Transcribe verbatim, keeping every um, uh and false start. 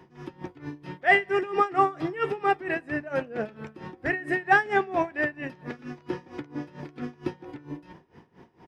Beidulumano, Nyuma President, President Moded.